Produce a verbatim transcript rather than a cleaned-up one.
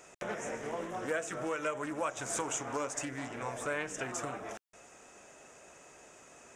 Yeah, that's your boy Level. You watching Social Buzz T V, you know what I'm saying? Stay tuned.